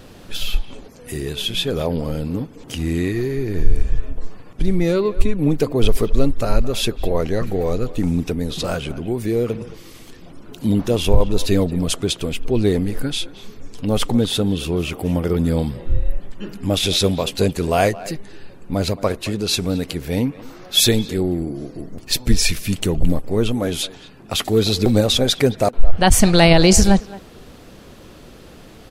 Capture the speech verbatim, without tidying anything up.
Isso. Esse será um ano que, primeiro, que muita coisa foi plantada, se colhe agora, tem muita mensagem do governo, muitas obras, tem algumas questões polêmicas. Nós começamos hoje com uma reunião, uma sessão bastante light, mas a partir da semana que vem, sem que eu especifique alguma coisa, mas as coisas começam a esquentar. Da Assembleia Legislativa.